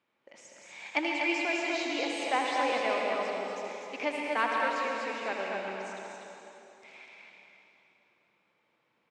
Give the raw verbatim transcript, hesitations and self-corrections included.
And these resources should be especially available to schools because that's where students are struggling the most.